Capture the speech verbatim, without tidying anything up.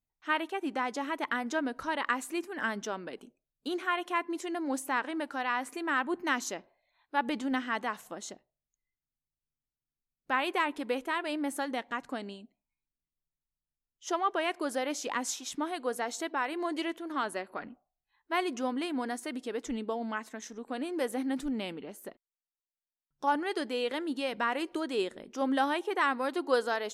حرکتی در جهت انجام کار اصلیتون انجام بدین. این حرکت میتونه مستقیم به کار اصلی مربوط نشه و بدون هدف باشه. برای درک بهتر به این مثال دقت کنین. شما باید گزارشی از شش ماه گذشته برای مدیرتون حاضر کنین. ولی جمله مناسبی که بتونین با اون متن شروع کنین به ذهنتون نمیرسه. قانون دو دقیقه میگه برای دو دقیقه جمله هایی که در مورد گزارش